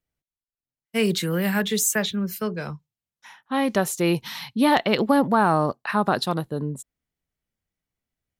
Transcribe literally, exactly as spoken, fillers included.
Hey, Julia, how'd your session with Phil go? Hi, Dusty. Yeah, it went well. How about Jonathan's?